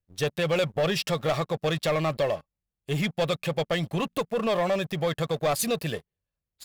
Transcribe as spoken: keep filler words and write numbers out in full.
ଯେତେବେଳେ ବରିଷ୍ଠ ଗ୍ରାହକ ପରିଚାଳନା ଦଳ ଏହି ପଦକ୍ଷେପ ପାଇଁ ଗୁରୁତ୍ୱପୂର୍ଣ୍ଣ ରଣନୀତି ବୈଠକକୁ ଆସିନଥିଲେ,